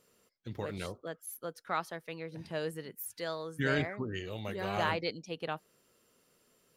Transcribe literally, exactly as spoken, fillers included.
Important note. Let's let's cross our fingers and toes that it still is there. Very oh my yeah. god! The guy didn't take it off.